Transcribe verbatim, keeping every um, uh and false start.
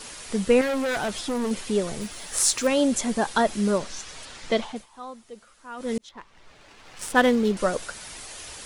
the barrier of human feeling, strained to the utmost, that had held the crowd in check, suddenly broke.